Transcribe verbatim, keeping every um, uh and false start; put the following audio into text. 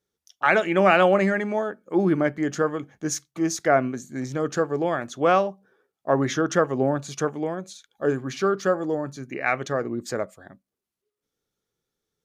I don't, you know what? I don't want to hear anymore. Oh, he might be a Trevor. This this guy, he's no Trevor Lawrence. Well, are we sure Trevor Lawrence is Trevor Lawrence? Are we sure Trevor Lawrence is the avatar that we've set up for him?